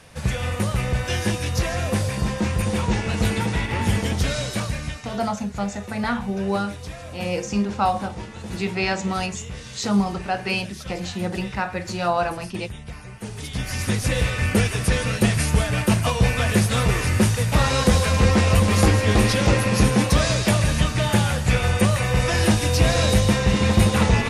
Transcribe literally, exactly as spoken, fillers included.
Toda a nossa infância foi na rua. É, eu sinto falta de ver as mães chamando pra dentro, porque a gente ia brincar, perdia a hora, a mãe queria...